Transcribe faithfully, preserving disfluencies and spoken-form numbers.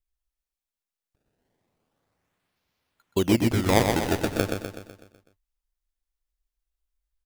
Au début du vent,